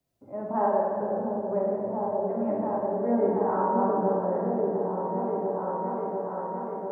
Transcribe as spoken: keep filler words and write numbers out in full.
I've had it with, I mean, I've had it really bad, really bad, really bad.